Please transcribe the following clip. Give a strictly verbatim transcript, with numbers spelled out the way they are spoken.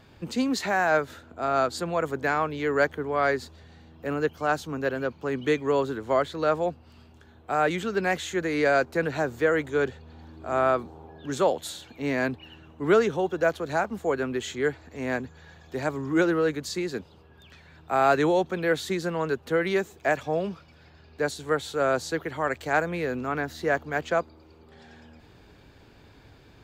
Teams have uh, somewhat of a down year record-wise, and underclassmen that end up playing big roles at the varsity level. Uh, usually the next year they uh, tend to have very good uh, results, and we really hope that that's what happened for them this year, and they have a really, really good season. Uh, they will open their season on the thirtieth at home. That's versus uh, Sacred Heart Academy, a non F C A C matchup.